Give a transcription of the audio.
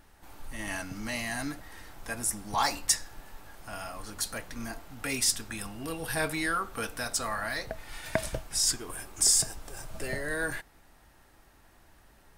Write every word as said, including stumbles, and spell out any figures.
And man, that is light. Uh, I was expecting that base to be a little heavier, but that's all right. So go ahead and set that there.